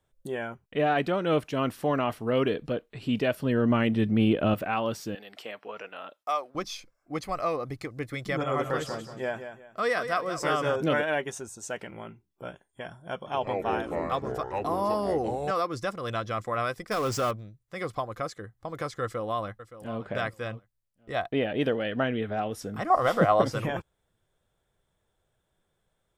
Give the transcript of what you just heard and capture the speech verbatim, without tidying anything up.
Yeah. Yeah, I don't know if John Fornoff wrote it, but he definitely reminded me of Allison in Camp Woodenut. Oh, uh, which which one? Oh, between Camp no, and the Hard first one. Yeah. yeah. Oh yeah, oh, yeah that was. Um, a, no, I guess it's the second one, but yeah, album five. Album five. Oh no, that was definitely not John Fornoff. I think that was um, I think it was Paul McCusker. Paul McCusker or Phil Lawler. Or Phil Lawler okay. Back then. Yeah. Yeah. Either way, it reminded me of Allison. I don't remember Allison. yeah.